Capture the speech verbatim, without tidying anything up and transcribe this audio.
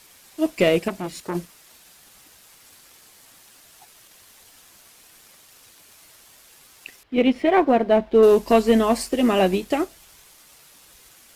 Ok, capisco. Ieri sera ho guardato Cose Nostre, Malavita.